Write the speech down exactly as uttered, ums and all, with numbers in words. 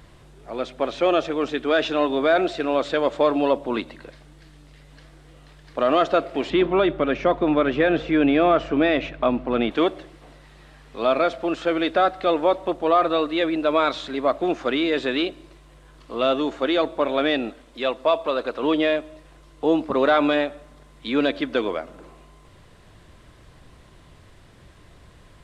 a les persones que constitueixen el govern, sinó a la seva fórmula política. Però no ha estat possible i per això Convergència i Unió assumeix en plenitud la responsabilitat que el vot popular del dia vint de març li va conferir, és a dir, la d'oferir al Parlament i al poble de Catalunya un programa i un equip de govern.